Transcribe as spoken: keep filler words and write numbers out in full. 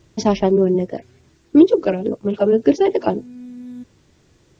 ሳሻ የሚሆን ነገር ምን ችግር አለው መልካም ነገር ሳይደቃ ነው